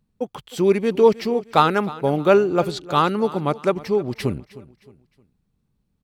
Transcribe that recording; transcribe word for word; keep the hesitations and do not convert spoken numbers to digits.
امیُک ژوٗرِمہِ دۄہ چھُ کانٛم پونگل لفٕظ کانٛمُک مطلب چھُ وُچھُن۔